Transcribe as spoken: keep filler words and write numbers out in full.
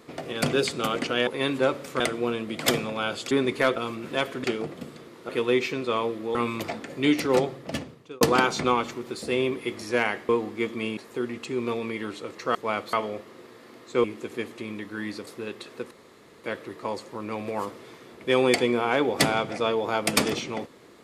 and this notch. I end up from one in between the last two. In the cal um, after two calculations, I'll go from neutral to the last notch with the same exact. It will give me thirty-two millimeters of travel travel. So the fifteen degrees of that the factory calls for, no more. The only thing I will have is I will have an additional